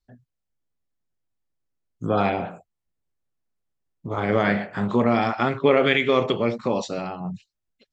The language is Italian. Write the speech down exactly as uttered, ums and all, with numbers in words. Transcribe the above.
Vai, vai, vai. Ancora, ancora mi ricordo qualcosa.